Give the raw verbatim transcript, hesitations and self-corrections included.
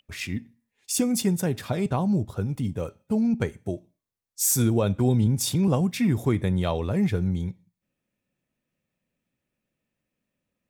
时，镶嵌在柴达木盆地的东北部，四万多名勤劳智慧的鸟兰人民